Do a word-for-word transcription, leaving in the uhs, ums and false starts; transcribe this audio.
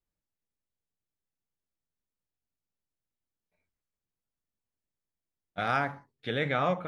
Ah, que legal,